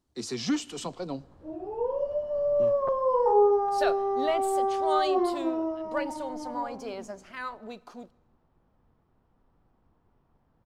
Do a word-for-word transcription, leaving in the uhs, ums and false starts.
Et c'est juste son prénom. So, let's try to brainstorm some ideas as how we could